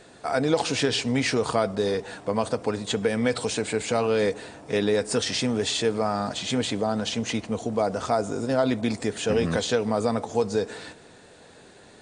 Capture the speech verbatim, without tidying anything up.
אני לא חושב שיש מישהו אחד במערכת הפוליטית שבאמת חושב שאפשר לייצר שישים ושבעה אנשים שיתמכו בהדחה. זה נראה לי בלתי אפשרי, כאשר מאזן הכוחות זה